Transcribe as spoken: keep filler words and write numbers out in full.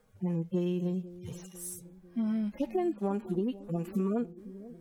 on a daily basis. Mm-hmm. Second, once a week, once a month,